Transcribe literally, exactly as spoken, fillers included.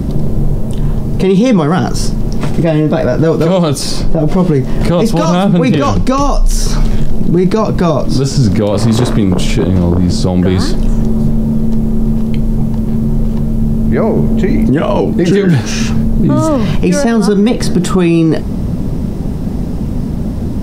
Can you hear my rats? They're going in the back. That they'll, they'll, God. That'll probably. God, it's what Gots. happened We here? got Gots. We got Gots. This is Gots. He's just been shitting all these zombies. Yo, T. Yo, T. Oh, he sounds a mix between